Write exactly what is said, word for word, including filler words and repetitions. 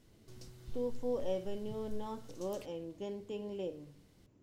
Tu Fu Avenue North Road and Genting Lane